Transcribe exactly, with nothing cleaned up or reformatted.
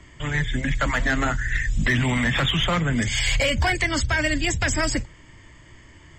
En esta mañana de lunes, a sus órdenes. Eh, cuéntenos, padre, el día pasado se